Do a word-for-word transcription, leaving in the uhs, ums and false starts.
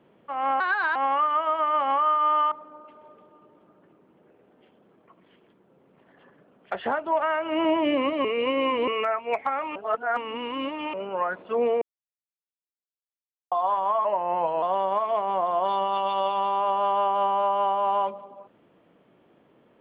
أشهد أن محمدا رسول الله.